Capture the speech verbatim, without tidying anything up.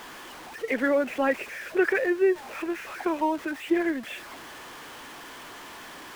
Everyone's like, look at this motherfucker horse, it's huge.